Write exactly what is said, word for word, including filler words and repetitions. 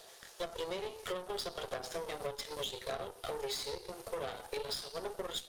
La primera inclou els apartats del llenguatge musical, audició i cant coral, i la segona correspon